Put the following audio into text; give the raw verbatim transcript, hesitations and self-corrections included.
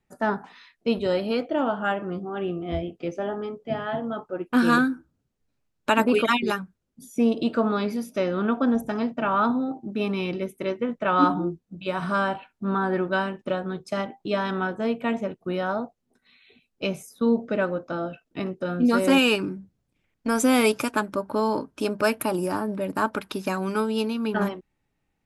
Está. Y yo dejé de trabajar mejor y me dediqué solamente a Alma porque, Ajá, para di, como- cuidarla. sí, y como dice usted, uno cuando está en el trabajo, viene el estrés del Ujú. trabajo, viajar, madrugar, trasnochar y además dedicarse al cuidado es súper agotador. Y no Entonces, se, no se dedica tampoco tiempo de calidad, ¿verdad? Porque ya uno viene, me imagino,